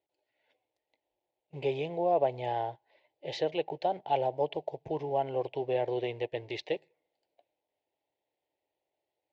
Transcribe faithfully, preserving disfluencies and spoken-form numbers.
Gehiengoa, baina, eserlekutan ala boto kopuruan lortu behar dute independentistek?